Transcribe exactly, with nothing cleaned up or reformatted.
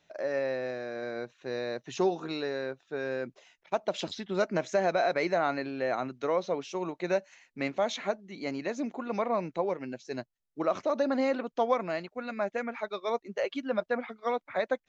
آآ في في شغل، في حتى في شخصيته ذات نفسها بقى بعيدًا عن ال عن الدراسة والشغل وكده. ما ينفعش حد يعني لازم كل مرّة نطوّر من نفسنا، والأخطاء دايمًا هي اللي بتطوّرنا. يعني كل أمّا هتعمل حاجة غلط أنت أكيد لمّا بتعمل حاجة غلط في حياتك